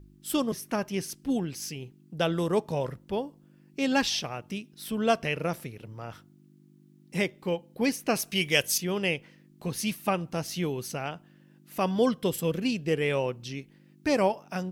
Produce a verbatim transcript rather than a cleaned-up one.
sono stati espulsi dal loro corpo e lasciati sulla terraferma. Ecco, questa spiegazione così fantasiosa fa molto sorridere oggi, però